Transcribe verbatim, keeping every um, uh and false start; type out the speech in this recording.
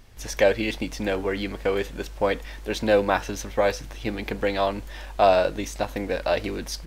As a scout, you just need to know where Yumiko is at this point. There's no massive surprises the human can bring on, uh, at least nothing that uh, he would